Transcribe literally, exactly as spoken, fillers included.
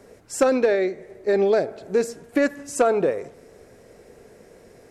Sunday in Lent, this fifth Sunday,